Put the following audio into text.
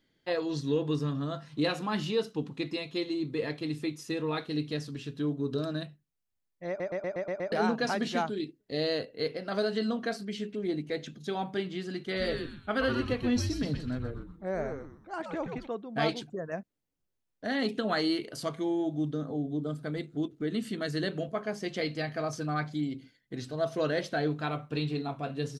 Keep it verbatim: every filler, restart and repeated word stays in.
É, os lobos, aham. E as magias, pô, porque tem aquele, aquele feiticeiro lá que ele quer substituir o Gul'dan, né? É, é, é, é, é, Ele não ah, quer Radgar. substituir. É, é- é- na verdade, ele não quer substituir. Ele quer, tipo, ser um aprendiz. Ele quer. Na verdade, ele quer conhecimento, né, velho? É, acho que é o que todo Aí, mago tipo. quer, né? É, então, aí. Só que o Gul'dan, o Gul'dan fica meio puto com ele, enfim, mas ele é bom pra cacete. Aí tem aquela cena lá que eles estão na floresta, aí o cara prende ele na parede assim,